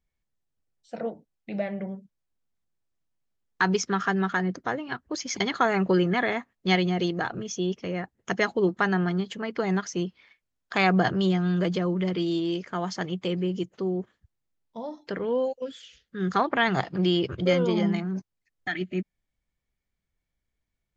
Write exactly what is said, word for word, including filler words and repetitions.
seru di Bandung. Abis makan-makan itu paling aku sisanya kalau yang kuliner ya nyari-nyari bakmi sih kayak, tapi aku lupa namanya, cuma itu enak sih. Kayak bakmi yang nggak jauh dari kawasan I T B gitu. Oh, Terus, hmm, kamu pernah nggak di jajan-jajan belum. yang dari I T B?